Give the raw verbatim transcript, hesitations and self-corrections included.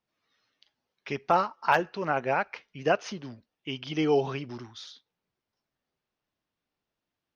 Kepa Altonagak idatzi du egile horri buruz.